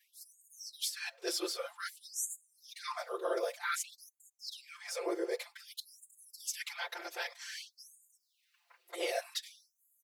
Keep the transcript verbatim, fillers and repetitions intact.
This was a reference comment regarding like asking movies and whether they can be like, and that kind of thing. And